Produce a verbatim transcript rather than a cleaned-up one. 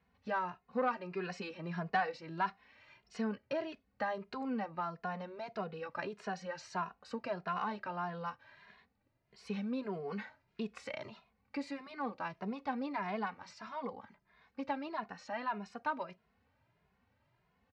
Ja hurahdin kyllä siihen ihan täysillä. Se on erittäin tunnevaltainen metodi, joka itse asiassa sukeltaa aika lailla siihen minuun itseeni. Kysyy minulta, että mitä minä elämässä haluan. Mitä minä tässä elämässä tavoittelen.